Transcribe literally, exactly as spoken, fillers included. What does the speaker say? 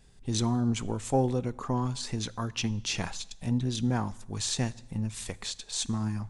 His arms were folded across his arching chest, and his mouth was set in a fixed smile.